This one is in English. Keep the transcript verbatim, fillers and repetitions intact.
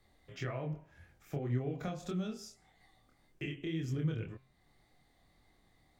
job for your customers, it is limited.